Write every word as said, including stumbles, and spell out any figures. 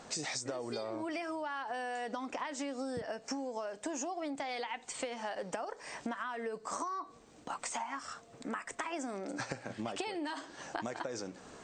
كي حسدا ولا واللي هو دونك الجيري بور توجور وين انت لعبت فيه الدور مع لو غران بوكسور مايك تايسون. مايك تايسون